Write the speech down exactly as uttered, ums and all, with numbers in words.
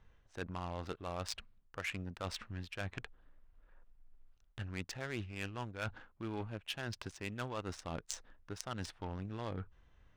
said Miles at last, brushing the dust from his jacket. "An we tarry here longer we will have chance to see no other sights. The sun is falling low."